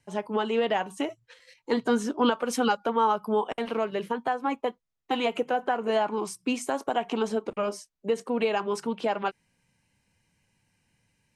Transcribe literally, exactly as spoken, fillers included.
casa como a liberarse. Entonces una persona tomaba como el rol del fantasma y te, tenía que tratar de darnos pistas para que nosotros descubriéramos con qué arma